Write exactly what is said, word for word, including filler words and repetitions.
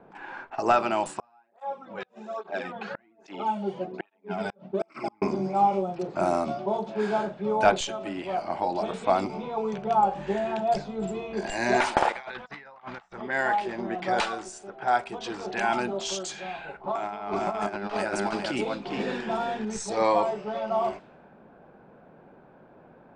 eleven oh five with a crazy bidding on it. Um, that should be a whole lot of fun. And I got a deal on this American because the package is damaged um, and it only has one key. So